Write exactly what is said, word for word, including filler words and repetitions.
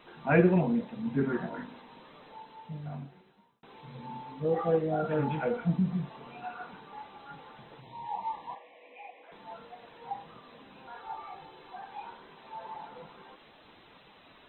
ああいうところも見てといた方がいい。業界が大事。